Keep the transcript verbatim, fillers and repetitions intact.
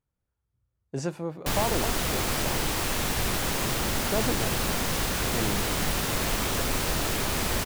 As if a father wants to kill his son. It doesn't make sense anymore.